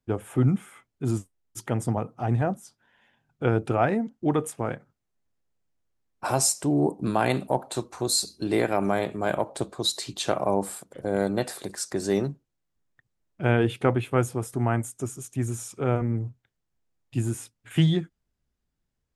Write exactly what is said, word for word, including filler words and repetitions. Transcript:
Ja, fünf. Ist es ganz normal ein Herz? Äh, drei oder zwei? Hast du mein Octopus Lehrer, My, My Octopus Teacher auf äh, Netflix gesehen? Äh, ich glaube, ich weiß, was du meinst. Das ist dieses, ähm, dieses Vieh.